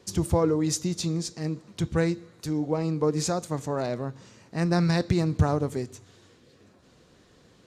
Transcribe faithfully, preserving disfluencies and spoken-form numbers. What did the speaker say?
to follow his teachings and to pray to Guanyin Bodhisattva forever. And I'm happy and proud of it.